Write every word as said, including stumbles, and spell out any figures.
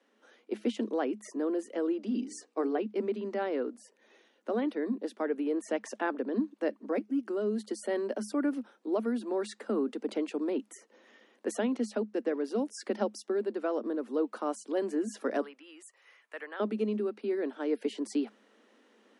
Efficient lights known as L E Ds, or light-emitting diodes. The lantern is part of the insect's abdomen that brightly glows to send a sort of lover's Morse code to potential mates. The scientists hope that their results could help spur the development of low-cost lenses for L E Ds that are now beginning to appear in high-efficiency